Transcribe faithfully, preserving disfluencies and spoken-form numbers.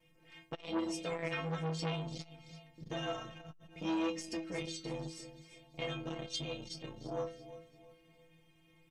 when the story was changed. The pigs to Christians, and I'm gonna change the wolf